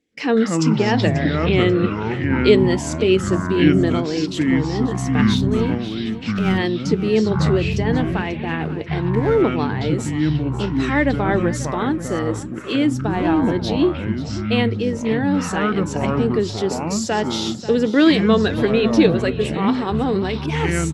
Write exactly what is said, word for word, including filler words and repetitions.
comes, comes together, together in in this space of being middle-aged women, especially, and to be able to identify that and normalize. And part of our responses is biology and is neuroscience. I think it was just such. It was a brilliant moment for me too. It was like this aha moment, like yes.